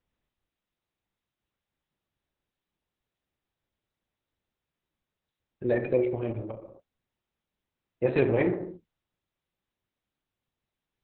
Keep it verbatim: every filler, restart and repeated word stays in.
لا كده مش مهم بقى. ياسر ابراهيم.